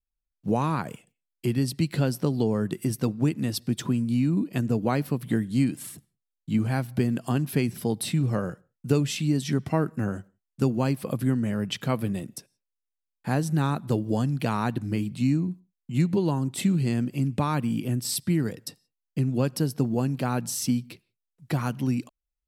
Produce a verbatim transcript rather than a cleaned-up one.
Why? It is because the Lord is the witness between you and the wife of your youth. You have been unfaithful to her, though she is your partner, the wife of your marriage covenant. Has not the one God made you? You belong to him in body and spirit. And what does the one God seek? Godly